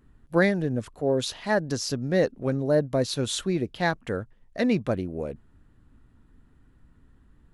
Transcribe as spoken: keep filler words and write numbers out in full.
Brandon, of course, had to submit when led by so sweet a captor. Anybody would.